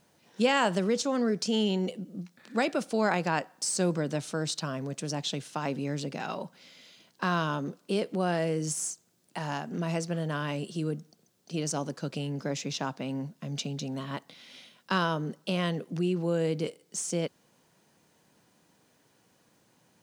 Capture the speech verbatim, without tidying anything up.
Yeah, the ritual and routine, right before I got sober the first time, which was actually five years ago, um, it was uh, my husband and I, he would, he does all the cooking, grocery shopping. I'm changing that. Um, and we would sit